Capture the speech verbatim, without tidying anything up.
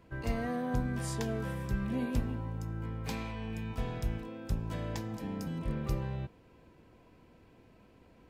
answer for me.